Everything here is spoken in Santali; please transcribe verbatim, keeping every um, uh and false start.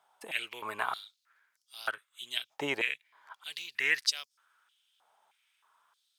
ᱮᱞᱵᱳ ᱢᱮᱱᱟᱜᱼᱟ ᱟᱨ ᱤᱧᱟᱹᱜ ᱛᱤᱨᱮ ᱟᱹᱰᱤ ᱰᱷᱮᱨ ᱪᱟᱯ